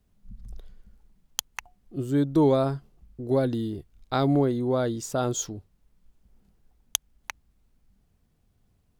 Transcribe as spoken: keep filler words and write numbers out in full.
Zue do'a gwali a muei wai sansu.